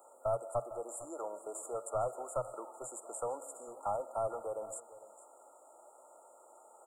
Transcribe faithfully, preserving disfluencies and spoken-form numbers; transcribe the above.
Bei der Kategorisierung des C O zwei Fußabdrucks ist besonders die Einteilung der